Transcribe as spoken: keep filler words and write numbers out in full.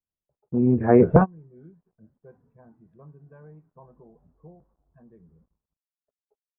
He the family moved and spread to counties Londonderry, Donegal, Cork and England.